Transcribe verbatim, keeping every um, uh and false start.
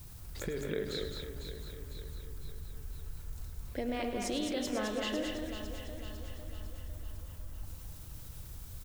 Pfefflex. Bemerken Sie das Magische?